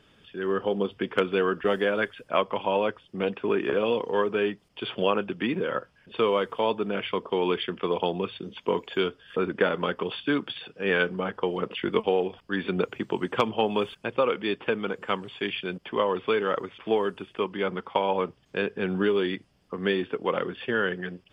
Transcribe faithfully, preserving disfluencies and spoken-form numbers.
They were homeless because they were drug addicts, alcoholics, mentally ill, or they just wanted to be there. So I called the National Coalition for the Homeless and spoke to the guy, Michael Stoops, and Michael went through the whole reason that people become homeless. I thought it would be a ten-minute conversation, and two hours later I was floored to still be on the call and, and, and really amazed at what I was hearing. And